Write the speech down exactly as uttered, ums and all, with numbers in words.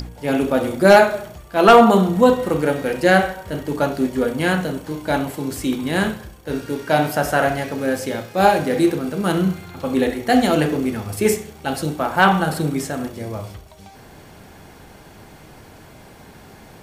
Jangan lupa juga kalau membuat program kerja, tentukan tujuannya, tentukan fungsinya, tentukan sasarannya kepada siapa. Jadi teman-teman apabila ditanya oleh pembina OSIS langsung paham, langsung bisa menjawab.